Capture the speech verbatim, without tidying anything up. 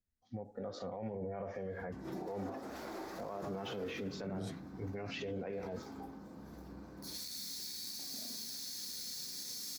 ممكن اصلا عمره ما يعرف يعمل حاجه، عمره لو قعد من عشرة عشرين سنه ما بيعرفش يعمل اي حاجه.